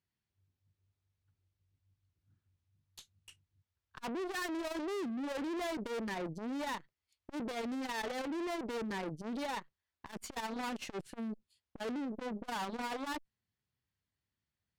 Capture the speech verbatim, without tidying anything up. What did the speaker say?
Àbújá ni olú ìlú orílẹ̀-èdè Nàìjíríà. Ibẹ̀ ni ààrẹ orílẹ̀-èdè Nàìjíríà àti àwọn aṣòfin pẹ̀lú gbogbo àwọn aláṣẹ